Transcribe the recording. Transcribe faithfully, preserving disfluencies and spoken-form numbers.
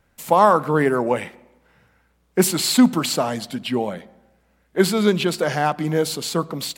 Far greater way. It's a supersized joy. This isn't just a happiness, a circumstance.